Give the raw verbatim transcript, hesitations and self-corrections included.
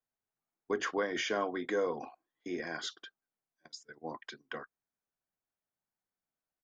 "Which way shall we go?" he asked, as they walked in darkness.